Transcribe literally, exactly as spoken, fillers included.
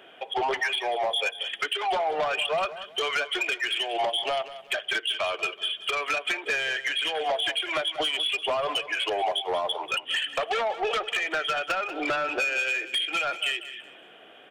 toplumun güclü olması, bütün bu anlayışlar dövlətin də güclü olmasına gətirib çıxardır. Dövlətin e, güclü olması üçün məhz bu institutların da güclü olması lazımdır. Və bu, bu nöqteyi nəzərdən mən e, düşünürəm ki,